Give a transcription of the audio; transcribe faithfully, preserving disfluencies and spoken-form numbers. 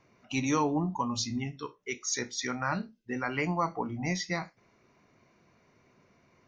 Adquirió un conocimiento excepcional de la lengua polinesia.